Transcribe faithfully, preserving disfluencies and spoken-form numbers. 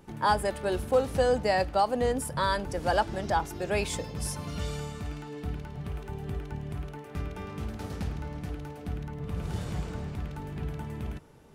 as it will fulfill their governance and development aspirations.